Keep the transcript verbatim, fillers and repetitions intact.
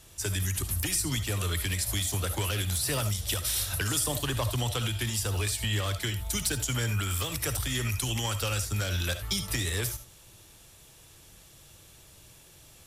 Ça débute dès ce week-end avec une exposition d'aquarelles et de céramique. Le centre départemental de tennis à Bressuire accueille toute cette semaine le vingt-quatrième tournoi international I T F.